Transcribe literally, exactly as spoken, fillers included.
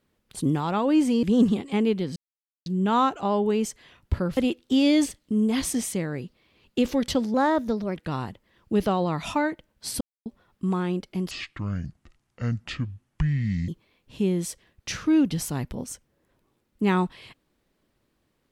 It's not always convenient, and it is not always perfect. But it is necessary if we're to love the Lord God with all our heart, soul, mind, and strength, and to be His true disciples. Now,